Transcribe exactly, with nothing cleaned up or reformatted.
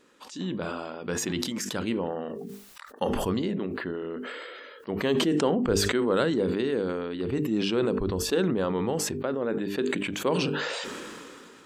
Si, bah, bah c'est les Kings qui arrivent en, en premier, donc, euh, donc inquiétant parce que voilà, il y avait, euh, il y avait des jeunes à potentiel, mais à un moment, c'est pas dans la défaite que tu te forges.